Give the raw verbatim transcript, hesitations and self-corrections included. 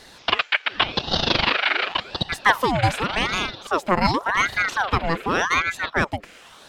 Este fin de semana se está realizando el Salto Nacional de Acuáticos.